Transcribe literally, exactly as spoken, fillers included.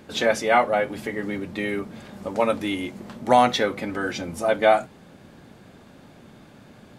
the chassis outright, we figured we would do one of the Broncho conversions. I've got